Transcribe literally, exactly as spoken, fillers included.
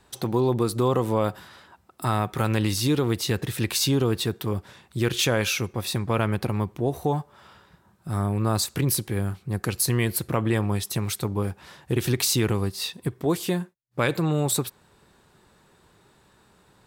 Что было бы здорово а, проанализировать и отрефлексировать эту ярчайшую по всем параметрам эпоху. А, у нас, в принципе, мне кажется, имеются проблемы с тем, чтобы рефлексировать эпохи. Поэтому, собственно,